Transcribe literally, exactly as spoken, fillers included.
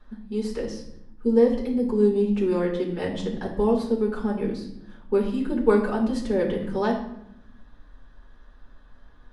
Eustace, who lived in the gloomy Georgian mansion at Bolsover Conyers, where he could work undisturbed and collect